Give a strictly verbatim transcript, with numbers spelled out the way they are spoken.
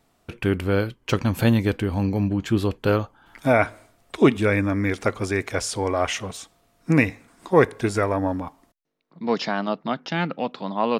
Tődve, csak nem fenyegető hangon búcsúzott el. E, tudja, én nem értek az ékes szóláshoz. Mi, hogy tüzel a mama? Bocsánat, nagycsád, otthon hallottam,